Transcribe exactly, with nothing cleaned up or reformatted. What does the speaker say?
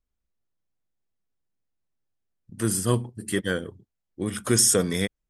بالظبط كده. والقصة النهائية